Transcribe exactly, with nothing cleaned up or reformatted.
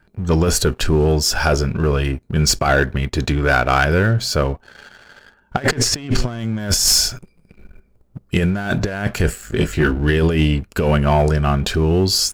the list of tools hasn't really inspired me to do that either. So I could see playing this in that deck if if you're really going all in on tools.